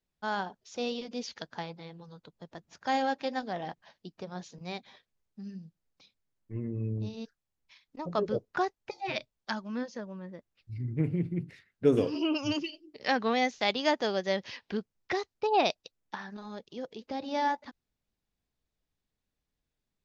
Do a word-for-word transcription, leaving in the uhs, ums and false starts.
は、声優でしか買えないものとか、やっぱ使い分けながら言ってますね。うん。うえーん。ーなんか物価って、あ、ごめんなさい、ごめんなさい。どうぞ。あ、ごめんなさい、ありがとうございます。物価って、あの、よ、イタリア